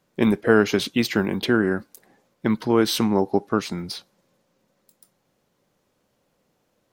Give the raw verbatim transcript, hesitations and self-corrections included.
in the parish's eastern interior, employs some local persons.